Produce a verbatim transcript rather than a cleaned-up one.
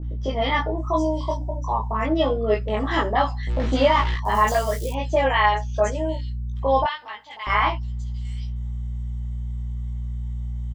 chị thấy là cũng không không không có quá nhiều người kém hẳn đâu. Thậm chí là ở Hà Nội chị hay trêu là có những cô bác bán trà đá ấy,